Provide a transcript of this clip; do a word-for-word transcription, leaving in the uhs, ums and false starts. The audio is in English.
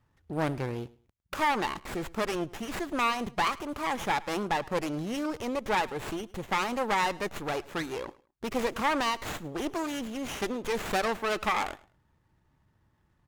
Wondery. CarMax is putting peace of mind back in car shopping by putting you in the driver's seat to find a ride that's right for you. Because at CarMax, we believe you shouldn't just settle for a car.